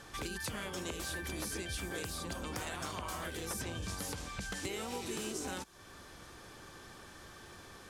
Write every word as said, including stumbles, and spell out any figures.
Determination through situation, no matter how hard it seems. There will be some